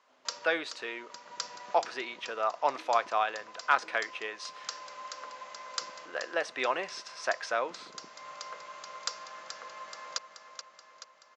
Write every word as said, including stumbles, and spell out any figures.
those two opposite each other on Fight Island as coaches. Let's be honest, sex sells.